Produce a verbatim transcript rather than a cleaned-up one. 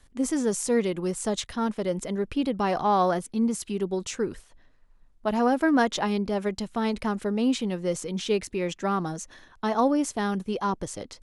This is asserted with such confidence and repeated by all as indisputable truth. But however much I endeavored to find confirmation of this in Shakespeare's dramas, I always found the opposite.